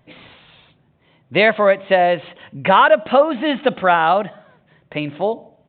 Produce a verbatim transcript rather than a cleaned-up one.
Therefore it says, God opposes the proud, painful,